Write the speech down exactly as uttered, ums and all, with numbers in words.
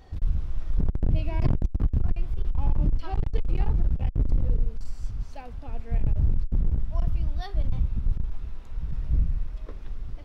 Hey guys, um, tell us if you ever been to South Padre Island. Or if you live in it.